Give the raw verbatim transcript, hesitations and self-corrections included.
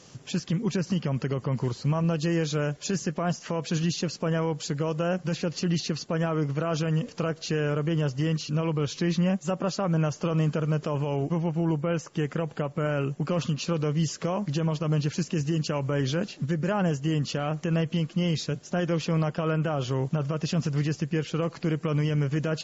wszystkim uczestnikom tego konkursu. Mam nadzieję, że wszyscy Państwo przeżyliście wspaniałą przygodę, doświadczyliście wspaniałych wrażeń w trakcie robienia zdjęć na Lubelszczyźnie. Zapraszamy na stronę internetową w w w kropka lubelskie kropka p l ukośnik środowisko, gdzie można będzie wszystkie zdjęcia obejrzeć. Wybrane zdjęcia, te najpiękniejsze, znajdą się na kalendarzu na dwa tysiące dwudziesty pierwszy rok, który planujemy wydać